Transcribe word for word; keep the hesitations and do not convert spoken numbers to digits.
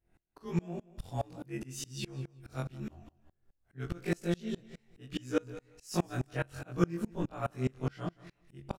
Comment prendre des décisions rapidement. Le podcast Agile, épisode cent vingt-quatre. Abonnez-vous pour ne pas rater les prochains et